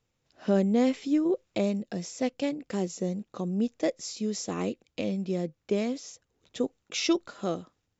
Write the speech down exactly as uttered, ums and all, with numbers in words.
her nephew and a second cousin committed suicide and their deaths took shook her